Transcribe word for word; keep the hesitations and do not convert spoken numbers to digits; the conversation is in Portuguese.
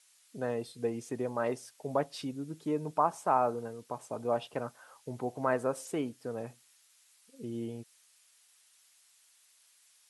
né, isso daí seria mais combatido do que no passado, né? No passado eu acho que era um pouco mais aceito, né? E